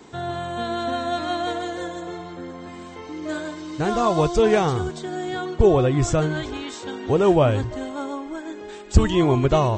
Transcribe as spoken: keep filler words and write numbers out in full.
难道我这样过我的一生，我的吻促进闻不到